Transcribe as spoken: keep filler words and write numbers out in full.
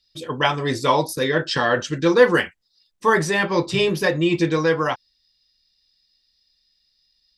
around the results they are charged with delivering. For example, teams that need to deliver